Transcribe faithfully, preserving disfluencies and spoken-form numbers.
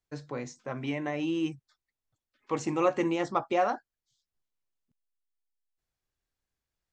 Pues también ahí, por si no la tenías mapeada.